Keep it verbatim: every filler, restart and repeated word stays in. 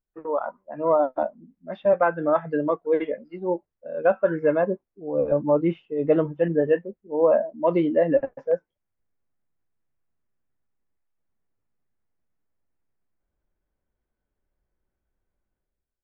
هو يعني هو مشى بعد ما واحد دنمارك ورجع زيزو، آه، غفل الزمالك وما رضيش، جاله مجدد جدد وهو ماضي للأهلي أساسا.